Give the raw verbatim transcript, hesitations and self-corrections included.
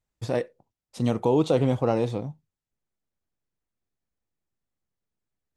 O sea, señor coach, hay que mejorar eso, ¿eh?